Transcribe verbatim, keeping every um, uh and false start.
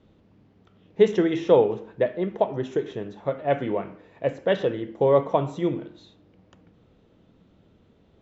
history shows that import restrictions hurt everyone especially poorer consumers